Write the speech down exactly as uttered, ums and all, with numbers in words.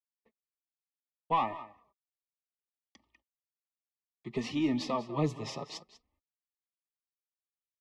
Why? Because he himself was the substance.